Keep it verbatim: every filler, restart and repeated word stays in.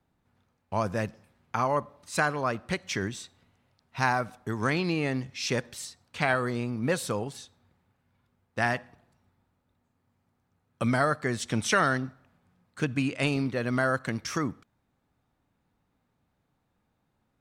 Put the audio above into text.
are that our satellite pictures have Iranian ships carrying missiles that America is concerned could be aimed at American troops.